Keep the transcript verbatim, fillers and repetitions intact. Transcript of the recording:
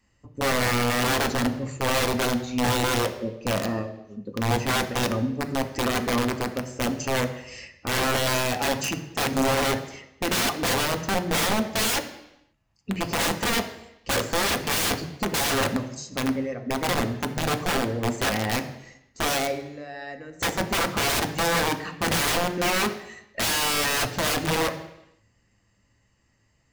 poi ad esempio fuori dal giro, perché eh, appunto, come dicevo prima, un po' tutti noi abbiamo avuto il passaggio al, al cittadino, però eventualmente più che altro che fuori che tutto bello, ma facevano delle robe veramente pericolose, cioè il, non so se ti ricordi il Capodanno, eh, che avevo